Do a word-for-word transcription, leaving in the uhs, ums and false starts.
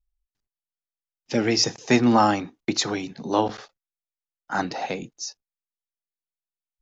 There is a thin line between love and hate.